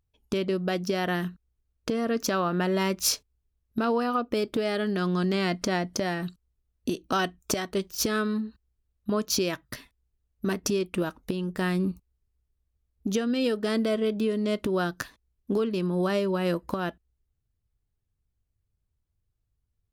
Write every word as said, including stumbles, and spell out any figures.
tedo bajara tero cawa malac ma weko pe itwero nongone atata i ot cato cam mucek ma tye twak piny kany. Jo me Uganda Radio Network gulimowa i wayo kot.